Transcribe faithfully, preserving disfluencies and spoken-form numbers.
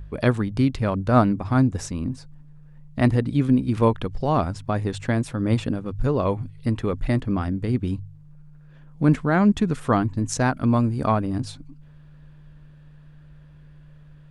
every detail done behind the scenes, and had even evoked applause by his transformation of a pillow into a pantomime baby, went round to the front and sat among the audience